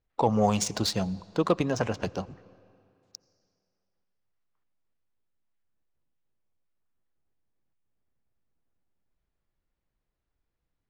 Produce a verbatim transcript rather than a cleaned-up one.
como institución. ¿Tú qué opinas al respecto?